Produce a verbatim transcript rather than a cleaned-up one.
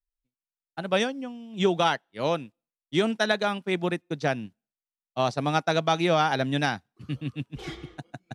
Ano ba yun, yung yogurt, yun. Yun talaga ang favorite ko diyan. Oh, sa mga taga Baguio ha, alam niyo na.